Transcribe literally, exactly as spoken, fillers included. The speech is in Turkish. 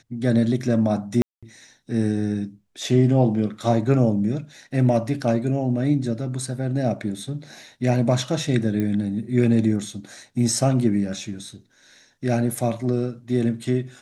Genellikle maddi e, şeyin olmuyor, kaygın olmuyor. E maddi kaygın olmayınca da bu sefer ne yapıyorsun? Yani başka şeylere yönel- yöneliyorsun. İnsan gibi yaşıyorsun. Yani farklı diyelim ki